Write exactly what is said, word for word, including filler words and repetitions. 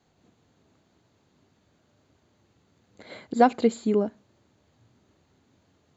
завтра сила